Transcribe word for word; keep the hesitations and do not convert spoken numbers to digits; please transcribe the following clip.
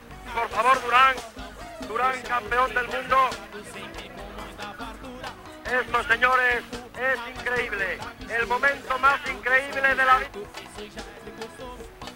Por favor, Durán. Durán, campeón del mundo. Esto, señores, es increíble. El momento más increíble de la vida.